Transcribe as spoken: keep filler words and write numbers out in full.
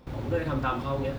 ผมก็เลยทำตามเขาเงี้ย